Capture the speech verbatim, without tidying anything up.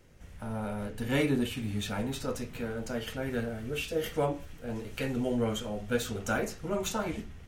Uh, de reden dat jullie hier zijn is dat ik uh, een tijdje geleden uh, Josje tegenkwam. En ik ken de Monroe's al best wel een tijd. Hoe lang bestaan jullie?